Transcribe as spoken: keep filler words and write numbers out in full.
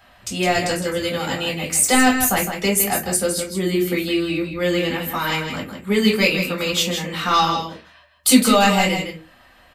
Tia doesn't really know any next steps. Like this episode's really for you. You're really gonna find like really great information on how to go ahead and